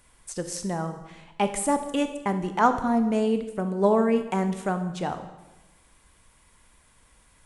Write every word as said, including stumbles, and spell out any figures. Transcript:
of snow, except it and the Alpine maid from Laurie and from Joe.